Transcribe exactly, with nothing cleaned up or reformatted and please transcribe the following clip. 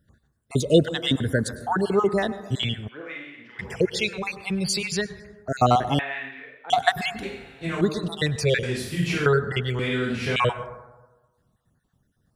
He's open to being a defensive coordinator again. He really enjoyed coaching late in the season. Uh, and I think, you know, we can get into his future maybe later in the show.